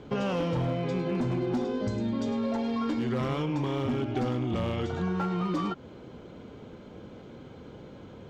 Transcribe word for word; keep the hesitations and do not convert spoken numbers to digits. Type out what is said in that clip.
Irama dan lagu